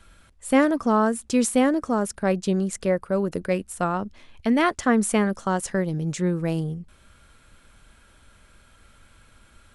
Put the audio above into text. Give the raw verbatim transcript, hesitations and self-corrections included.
Santa Claus, dear Santa Claus, cried Jimmy Scarecrow with a great sob, and that time Santa Claus heard him and drew rein.